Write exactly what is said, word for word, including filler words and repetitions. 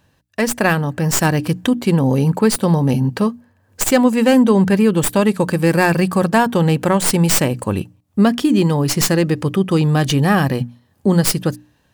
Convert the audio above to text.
È strano pensare che tutti noi, in questo momento, stiamo vivendo un periodo storico che verrà ricordato nei prossimi secoli. Ma chi di noi si sarebbe potuto immaginare una situazione